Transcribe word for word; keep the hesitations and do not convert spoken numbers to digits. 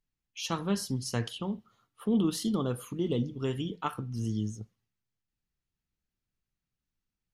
Charvas Missakian fonde aussi dans la foulée la librairie Ardziz.